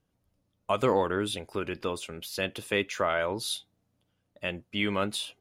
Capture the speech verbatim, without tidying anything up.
Other orders included those from Santa Fe Trails and Beaumont,